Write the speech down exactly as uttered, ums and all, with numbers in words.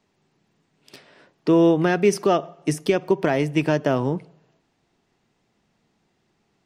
तो मैं अभी इसको इसकी आपको प्राइस दिखाता हूँ।